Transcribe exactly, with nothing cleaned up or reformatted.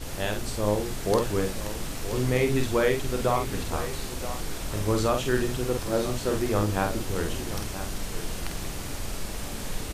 And so, forthwith, he made his way to the doctor's house, and was ushered into the presence of the unhappy clergyman.